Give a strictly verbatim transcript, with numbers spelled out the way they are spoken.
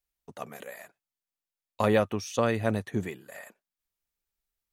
mereen. Ajatus sai hänet hyvilleen.